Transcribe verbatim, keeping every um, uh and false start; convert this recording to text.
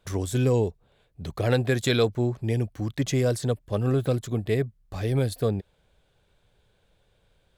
రోజుల్లో దుకాణం తెరిచేలోపు నేను పూర్తి చేయాల్సిన పనులు తలుచుకుంటే భయమేస్తోంది.